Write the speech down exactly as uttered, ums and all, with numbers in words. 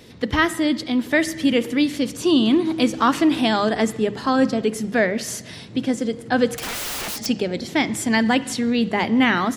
The passage in First Peter three fifteen is often hailed as the apologetics verse because of its to give a defense, and I'd like to read that now.